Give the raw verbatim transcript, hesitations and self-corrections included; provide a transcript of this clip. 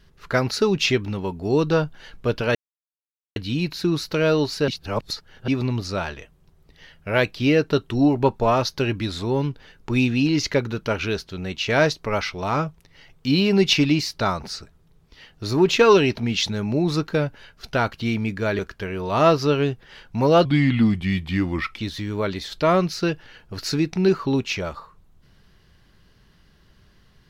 В конце учебного года по традиции устраивался в спортивном зале. Ракета, Турбо, Пастор и Бизон появились, когда торжественная часть прошла, и начались танцы. Звучала ритмичная музыка, в такт ей мигали лекторы лазеры, молодые люди и девушки извивались в танце в цветных лучах.